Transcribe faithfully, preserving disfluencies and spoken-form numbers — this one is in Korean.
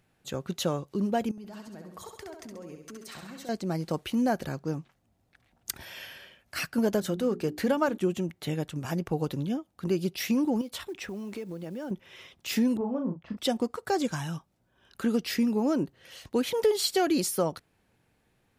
그렇죠. 그렇죠. 은발입니다 하지 말고 커트 같은 거 예쁘게 잘 하셔야지만이 더 빛나더라고요. 가끔가다 저도 이렇게 드라마를 요즘 제가 좀 많이 보거든요. 근데 이게 주인공이 참 좋은 게 뭐냐면 주인공은 죽지 않고 끝까지 가요. 그리고 주인공은 뭐 힘든 시절이 있어.